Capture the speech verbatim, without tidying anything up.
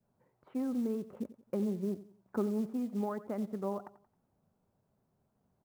to make energy communities more tangible